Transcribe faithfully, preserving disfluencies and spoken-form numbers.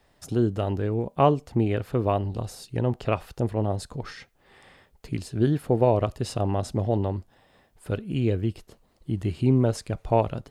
lidande och allt mer förvandlas genom kraften från hans kors, tills vi får vara tillsammans med honom för evigt i det himmelska paradis.